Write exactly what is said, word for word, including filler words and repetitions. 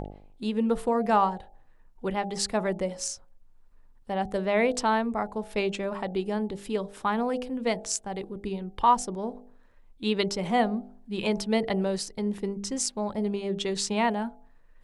even before God, would have discovered this, that at the very time Barkilphedro had begun to feel finally convinced that it would be impossible, even to him, the intimate and most infinitesimal enemy of Josiana,